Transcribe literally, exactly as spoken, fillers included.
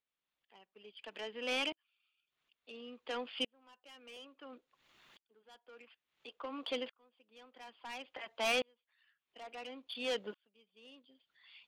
é, política brasileira. E então fiz um mapeamento dos atores e como que eles conseguiam traçar estratégias para a garantia dos subsídios